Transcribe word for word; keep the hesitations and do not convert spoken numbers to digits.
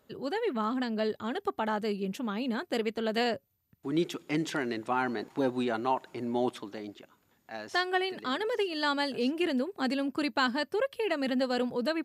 உதவி வாகனங்கள் அனுப்பப்படாது என்றும் ஐநா தெரிவித்துள்ளது. We need to enter an environment where we are not in mortal danger. தங்களின் அனுமதி இல்லாமல் எங்கிருந்தும் அதிலும் குறிப்பாக துருக்கியிடமிருந்து வரும் உதவி